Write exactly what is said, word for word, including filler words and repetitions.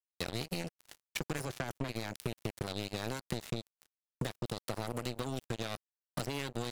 a végén, és akkor ez a srác megjelent két héttel a vége előtt, és így befutott a harmadikba úgy, hogy a, az élboly